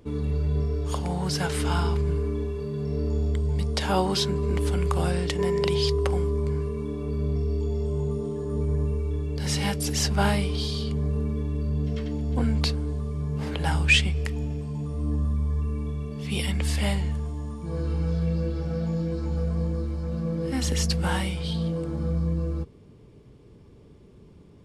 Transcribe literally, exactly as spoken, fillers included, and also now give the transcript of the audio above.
rosafarben mit Tausenden von goldenen Lichtpunkten. Das Herz ist weich und flauschig wie ein Fell. Es ist weich